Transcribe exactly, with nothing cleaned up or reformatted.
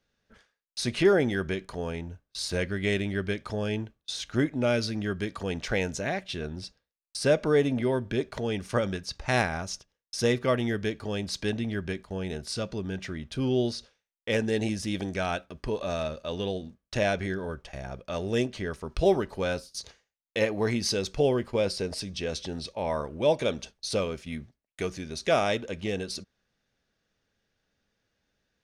securing your Bitcoin, segregating your Bitcoin, scrutinizing your Bitcoin transactions, separating your Bitcoin from its past, safeguarding your Bitcoin, spending your Bitcoin, and supplementary tools. And then he's even got a, uh, a little tab here, or tab, a link here for pull requests, at where he says pull requests and suggestions are welcomed. So if you go through this guide, again, it's